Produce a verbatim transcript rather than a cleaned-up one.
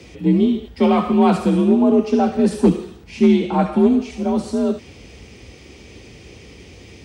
de mii, și o la cunoaște nu numărul, ci l-a crescut. Și atunci vreau să